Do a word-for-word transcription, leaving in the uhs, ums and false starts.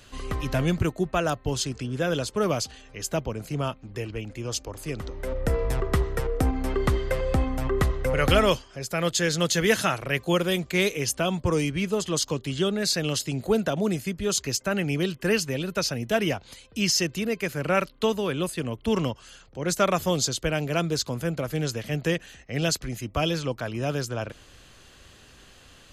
Y también preocupa la positividad de las pruebas, está por encima del veintidós por ciento. Pero claro, esta noche es Nochevieja. Recuerden que están prohibidos los cotillones en los cincuenta municipios que están en nivel tres de alerta sanitaria y se tiene que cerrar todo el ocio nocturno. Por esta razón se esperan grandes concentraciones de gente en las principales localidades de la región.